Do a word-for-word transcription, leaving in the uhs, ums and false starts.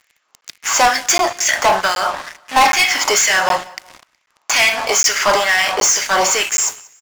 seventeenth September nineteen fifty-seven. ten is to forty-nine is to forty-six.